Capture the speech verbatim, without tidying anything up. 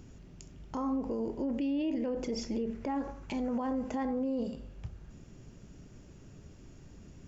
Ongul ubi, lotus leaf duck, and wonton mee.